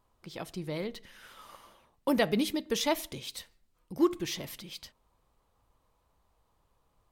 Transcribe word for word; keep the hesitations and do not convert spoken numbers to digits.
auf die Welt. Und da bin ich mit beschäftigt, gut beschäftigt.